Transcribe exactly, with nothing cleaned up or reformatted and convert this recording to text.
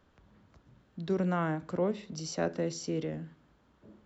дурная кровь десятая серия